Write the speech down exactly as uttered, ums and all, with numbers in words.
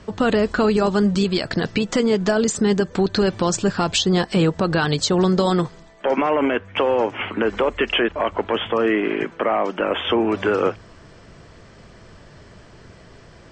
Pa rekao Jovan Divjak na pitanje da li sme da putuje posle hapšenja Ejupa Ganića u Londonu. Pomalo me to ne dotiče, ako postoji pravda, sud,